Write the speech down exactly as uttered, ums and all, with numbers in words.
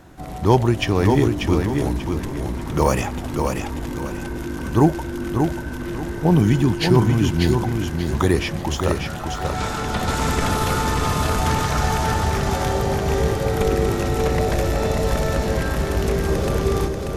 Добрый человек, Добрый человек был, был, был. Говорят, говорят, говорят. Вдруг, вдруг, он увидел черную увидел змейку, черную змейку в горящем кустах.